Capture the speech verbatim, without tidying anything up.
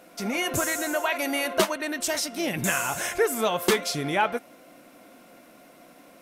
And then put it in the wagon and throw it in the trash again. Nah, this is all fiction. Y'all